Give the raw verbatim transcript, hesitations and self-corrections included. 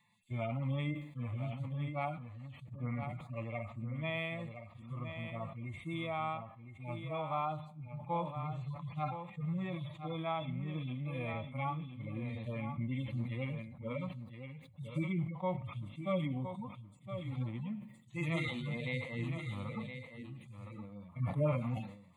melalui pemerintah, saluran Jimenez, la policía, las drogas, un poco, muy de la escuela y muy de la línea de Trump, en varios niveles, ¿verdad? Estoy un poco, ¿no dibujo? ¿No dibujo? Sí, sí, sí, sí, sí, sí, sí, sí, sí, sí, sí, sí,